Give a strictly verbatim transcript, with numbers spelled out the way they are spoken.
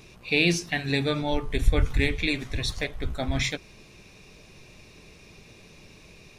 Hayes and Livermore differed greatly with respect to commercial.